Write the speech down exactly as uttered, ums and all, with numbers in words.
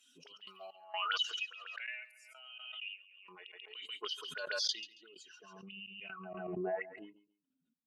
adesso c'è la terza, e poi questo terra sito si chiama Maggie,